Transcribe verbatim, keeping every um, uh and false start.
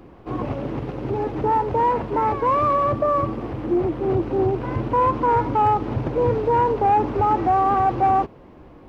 Nibdan dest ma baba